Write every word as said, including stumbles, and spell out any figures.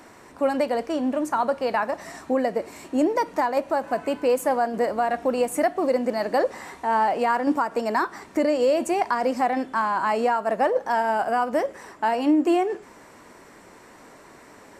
குழந்தைகளுக்கு இன்றும் சாபக்கேடாக உள்ளது. இந்த தலைப்பை பற்றி பேச வந்து வரக்கூடிய சிறப்பு விருந்தினர்கள் யாருன்னு பார்த்தீங்கன்னா திரு ஏஜே ஹரிஹரன் ஐயா அவர்கள், அதாவது இந்தியன்